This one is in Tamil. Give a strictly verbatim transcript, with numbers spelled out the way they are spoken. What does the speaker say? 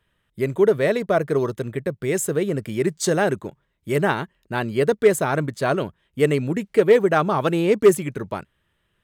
என் கூட வேலை பார்க்கற ஒருத்தன்கிட்ட பேசவே எனக்கு எரிச்சலா இருக்கும், ஏன்னா நான் எதப் பேச ஆரம்பிச்சாலும் என்னை முடிக்கவே விடாம அவனே பேசிக்கிட்டு இருப்பான்.